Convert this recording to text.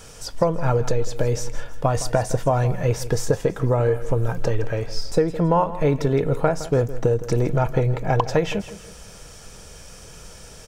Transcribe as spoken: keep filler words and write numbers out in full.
from our database by specifying a specific row from that database. So we can mark a delete request with the delete mapping annotation.